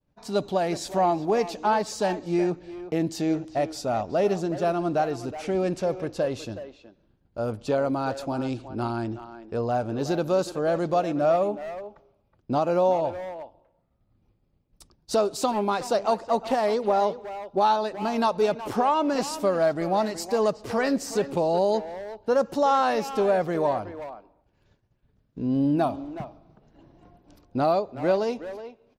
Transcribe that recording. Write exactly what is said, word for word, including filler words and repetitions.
to the place from which I sent you into exile. Ladies and gentlemen, that is the true interpretation of Jeremiah twenty-nine eleven. Is it a verse for everybody? No, not at all. So someone might say, okay, well, while it may not be a promise for everyone, it's still a principle that applies to everyone. No. No, really?